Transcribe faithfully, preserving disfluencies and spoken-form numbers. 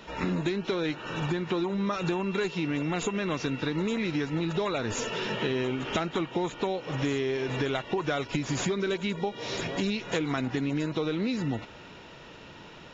dentro de dentro de un de un régimen más o menos entre mil y diez mil dólares, eh, tanto el costo de, de la de adquisición del equipo y el mantenimiento del mismo.